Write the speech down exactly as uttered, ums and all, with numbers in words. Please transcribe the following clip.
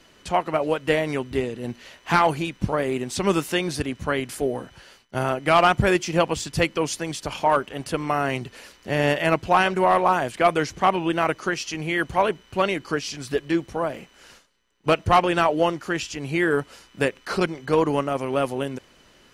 talk about what Daniel did and how he prayed and some of the things that he prayed for. Uh, God, I pray that you'd help us to take those things to heart and to mind and, and apply them to our lives. God, there's probably not a Christian here, probably plenty of Christians that do pray, but probably not one Christian here that couldn't go to another level in the